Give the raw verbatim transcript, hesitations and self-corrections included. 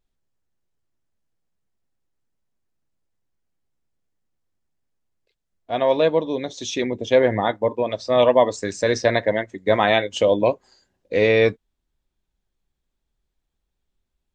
انا والله برضو نفس الشيء، متشابه معاك برضو. انا في سنه رابعه بس لسه لي سنه كمان في الجامعه يعني ان شاء الله. إيه،